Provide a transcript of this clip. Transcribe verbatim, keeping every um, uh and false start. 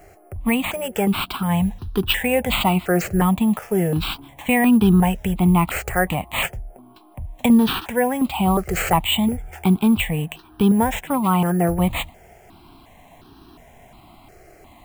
Racing against time, the trio deciphers mounting clues, fearing they might be the next targets. In this thrilling tale of deception and intrigue, they must rely on their wits